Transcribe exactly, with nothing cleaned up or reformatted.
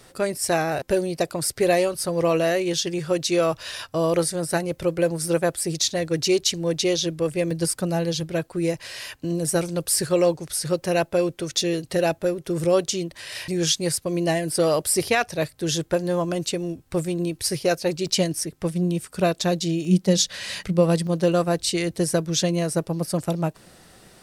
końca pełni taką wspierającą rolę, jeżeli chodzi o, o rozwiązanie problemów zdrowia psychicznego dzieci, młodzieży, bo wiemy doskonale, że brakuje zarówno psychologów, psychoterapeutów czy terapeutów rodzin, już nie wspominając o, o psychiatrach, którzy w pewnym momencie powinni, psychiatrach dziecięcych, powinni wkraczać i, i też próbować modelować te zaburzenia za pomocą farmaków.